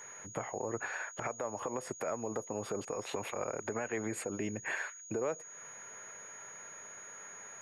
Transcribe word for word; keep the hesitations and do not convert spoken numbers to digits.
ده حوار لحد ما اخلص التأمل ده اكون وصلت اصلا، فدماغي بيسليني دلوقتي.